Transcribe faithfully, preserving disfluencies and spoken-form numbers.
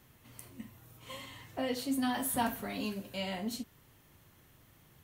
uh, she's not suffering, and she